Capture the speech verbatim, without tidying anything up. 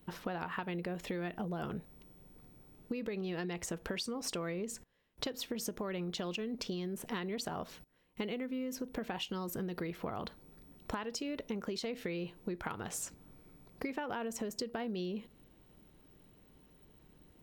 without having to go through it alone. We bring you a mix of personal stories, tips for supporting children, teens, and yourself, and interviews with professionals in the grief world. Platitude and cliche-free, we promise. Grief Out Loud is hosted by me,